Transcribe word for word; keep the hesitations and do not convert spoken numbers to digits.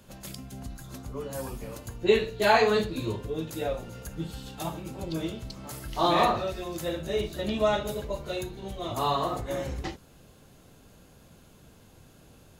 Road है बोल के फिर चाय वहीं पियो। रोज क्या शाम को वहीं। हाँ तो नहीं शनिवार को तो पक्का ही उतरूंगा। हाँ